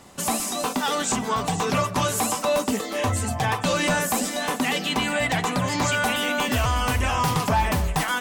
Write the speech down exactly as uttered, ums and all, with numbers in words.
How she want to the locals? Okay, sister, oh yes, like it the way that you